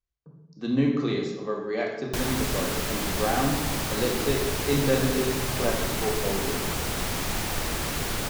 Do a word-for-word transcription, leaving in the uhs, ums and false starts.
The nucleus of a reactive lymphocyte becomes round, elliptic, indented, flexible, or oval.